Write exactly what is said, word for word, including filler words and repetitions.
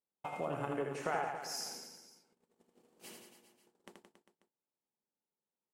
one hundred tracks.